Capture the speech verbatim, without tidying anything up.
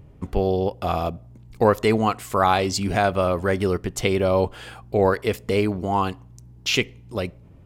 uh, or if they want fries, you have a regular potato, or if they want chick like